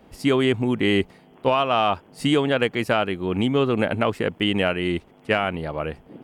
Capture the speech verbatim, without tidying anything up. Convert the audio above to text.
စီယုံရေးမှုတွေတွာလာစီယုံရတဲ့ကိစ္စတွေကိုနှီးမျိုးစုံနဲ့အနှောက်အယှက်ပေးနေရတယ်ကြားနေရပါတယ်